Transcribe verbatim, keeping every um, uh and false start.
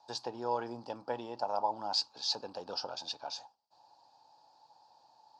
exterior y de intemperie tardaba unas setenta y dos horas en secarse.